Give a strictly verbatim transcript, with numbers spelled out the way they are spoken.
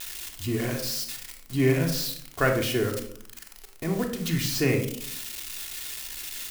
Yes, yes, cried the sheriff. And what did you say?